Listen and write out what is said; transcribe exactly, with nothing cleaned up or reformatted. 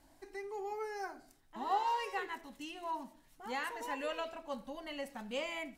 Tengo bóvedas. Oigan a tu tío. Vamos, ya me salió el otro con túneles también.